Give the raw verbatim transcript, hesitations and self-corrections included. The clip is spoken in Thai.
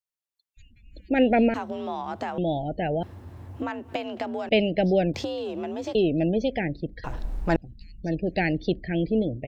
มันประมาณคุณหมอแต่หมอแต่ว่ามันเป็นกระบวนเป็นกระบวนที่มันไม่ใช่มันไม่ใช่การคิดค่ะมันมันคือการคิดครั้งที่หนึ่งไป